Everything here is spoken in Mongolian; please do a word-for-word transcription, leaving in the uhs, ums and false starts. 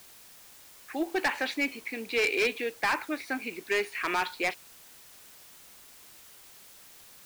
Хүүхэд асарсны тэтгэмжээ ээжүүд даатгуулсан хэлбэрээс хамаарч